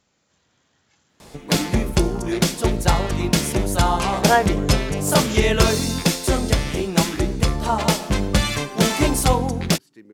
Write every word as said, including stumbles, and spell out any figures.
深夜裏將一起暗戀的他互傾訴。